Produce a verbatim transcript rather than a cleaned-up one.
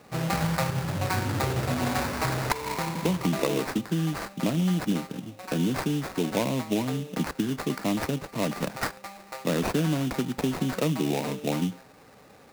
Welcome, fellow seekers. My name is Nathan, and this is the Law of One and Spiritual Concepts podcast, where I share my interpretations of the Law of One